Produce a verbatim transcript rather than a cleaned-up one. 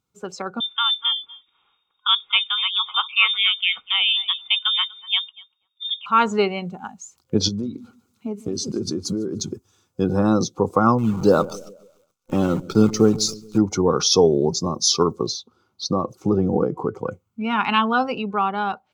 of circumstances. Deposited into us. It's deep. It's it's it's, it's very it's, it has profound depth and penetrates through to our soul. It's not surface. It's not flitting away quickly. Yeah, and I love that you brought up